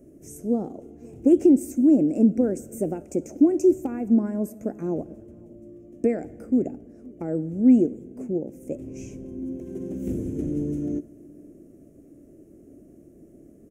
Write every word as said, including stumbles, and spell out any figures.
slow. They can swim in bursts of up to twenty-five miles per hour. Barracuda are really cool fish.